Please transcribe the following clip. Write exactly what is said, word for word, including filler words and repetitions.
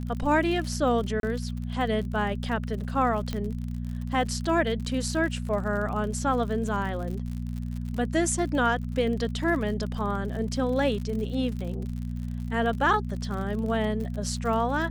A party of soldiers, headed by Captain Carleton, had started to search for her on Sullivan's Island, but this had not been determined upon until late in the evening, at about the time when Estralla